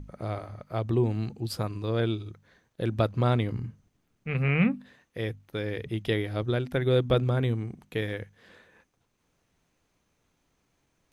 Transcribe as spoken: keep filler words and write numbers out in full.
a, a Bloom usando el, el Batmanium. Uh-huh. Este, y quería hablarte algo del Batmanium, que